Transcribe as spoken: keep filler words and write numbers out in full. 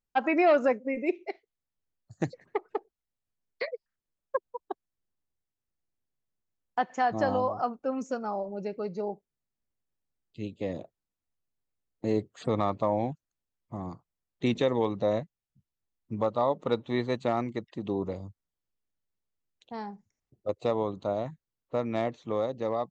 बात ही नहीं हो सकती थी। अच्छा चलो, हाँ अब तुम सुनाओ मुझे कोई जोक। ठीक है, एक सुनाता हूँ। हाँ, टीचर बोलता है, बताओ पृथ्वी से चांद कितनी दूर है। हाँ। बच्चा बोलता है, सर नेट स्लो है, जवाब